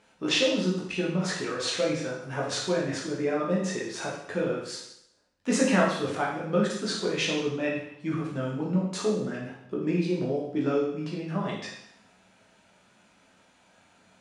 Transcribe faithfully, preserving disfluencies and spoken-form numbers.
The shoulders of the pure muscular are straighter and have a squareness where the alimentives have curves. This accounts for the fact that most of the square-shouldered men you have known were not tall men, but medium or below medium in height.